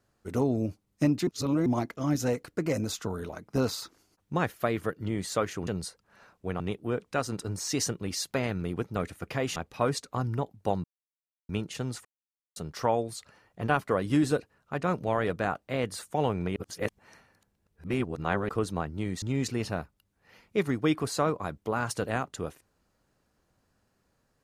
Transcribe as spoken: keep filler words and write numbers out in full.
it all. In Jerusalem, Mike Isaac began the story like this. My favourite new social media. When our network doesn't incessantly spam me with notifications I post, I'm not bombarded with mentions and trolls, and after I use it, I don't worry about ads following me there with my because my news newsletter. Every week or so, I blast it out to a